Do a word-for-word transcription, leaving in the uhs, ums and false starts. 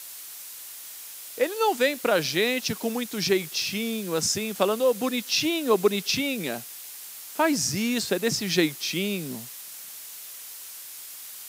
Ele não vem para a gente com muito jeitinho, assim, falando, ô, bonitinho, ô, bonitinha, faz isso, é desse jeitinho.